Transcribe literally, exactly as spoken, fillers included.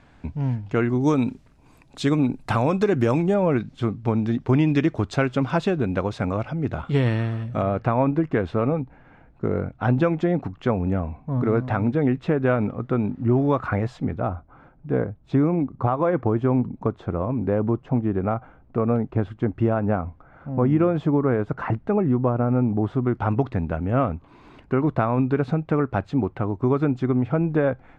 음. 결국은 지금 당원들의 명령을 좀 본인들이 고찰을 좀 하셔야 된다고 생각을 합니다. 예. 어, 당원들께서는 그 안정적인 국정 운영 그리고 어. 당정 일체에 대한 어떤 요구가 강했습니다. 근데 지금 과거에 보여준 것처럼 내부 총질이나 또는 계속적인 비아냥 음. 뭐 이런 식으로 해서 갈등을 유발하는 모습을 반복된다면 결국 당원들의 선택을 받지 못하고 그것은 지금 현대